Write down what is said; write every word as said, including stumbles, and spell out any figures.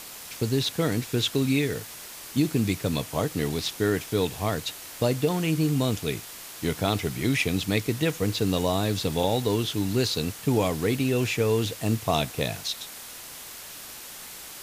for this current fiscal year. You can become a partner with Spirit-Filled Hearts by donating monthly. Your contributions make a difference in the lives of all those who listen to our radio shows and podcasts.